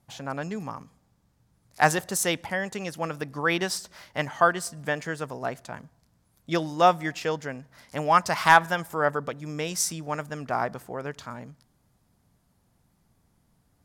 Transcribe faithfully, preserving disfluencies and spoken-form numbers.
on a new mom, as if to say parenting is one of the greatest and hardest adventures of a lifetime. You'll love your children and want to have them forever, but you may see one of them die before their time.